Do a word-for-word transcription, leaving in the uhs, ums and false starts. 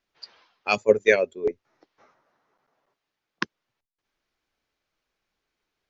A fforddiadwy.